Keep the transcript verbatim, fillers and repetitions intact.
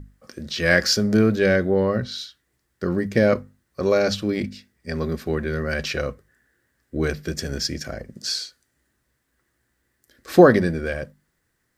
the Jacksonville Jaguars, the recap of last week, and looking forward to the matchup with the Tennessee Titans. Before I get into that,